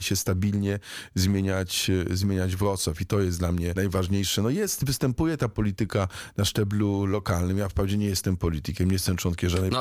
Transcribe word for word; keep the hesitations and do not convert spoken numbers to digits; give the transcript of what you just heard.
się stabilnie zmieniać, zmieniać Wrocław i to jest dla mnie najważniejsze. No jest, występuje ta polityka na szczeblu lokalnym. Ja wprawdzie nie jestem politykiem, nie jestem członkiem żadnej